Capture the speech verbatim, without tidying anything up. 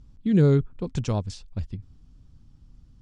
You know, Doctor Jarvis, I think.